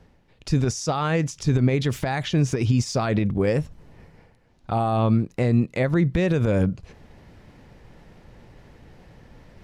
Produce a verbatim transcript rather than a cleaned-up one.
to the sides, to the major factions that he sided with. Um, and every bit of the